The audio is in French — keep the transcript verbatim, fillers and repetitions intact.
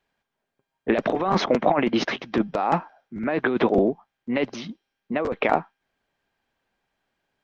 La province comprend les districts de Ba, Magodro, Nadi, Nawaka.